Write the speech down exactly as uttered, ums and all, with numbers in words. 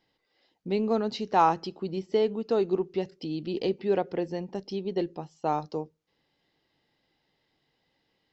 Vengono citati qui di seguito i gruppi attivi e i più rappresentativi del passato.